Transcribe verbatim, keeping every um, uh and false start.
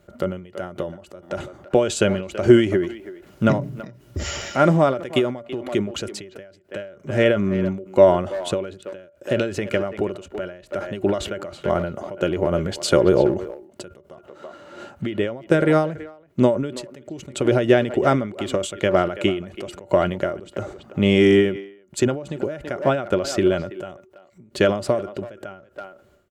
nyt mitään tuommoista, että pois se minusta, hyi hyi. No, N H L teki omat tutkimukset siitä ja sitten heidän mukaan se oli sitten edellisen kevään pudotuspeleistä, niin kuin Las Vegas-lainen hotellihuone, mistä se oli ollut se tota, videomateriaali. No nyt sitten Kuznetsovihan jäi niin kuin M M-kisoissa keväällä kiinni tuosta kokainin käytöstä, niin siinä voisi niin kuin ehkä ajatella silleen, että siellä on saatettu vetää